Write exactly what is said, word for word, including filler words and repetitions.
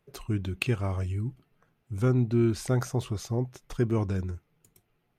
rue de Kerariou, vingt-deux, cinq cent soixante Trébeurden